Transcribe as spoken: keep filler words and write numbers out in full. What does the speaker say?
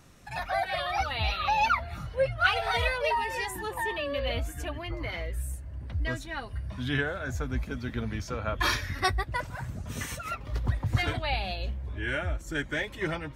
No way. I literally was just listening to this to win this. No Listen, joke. Did you hear it? I said the kids are going to be so happy. No way. Yeah. Say thank you, one hundred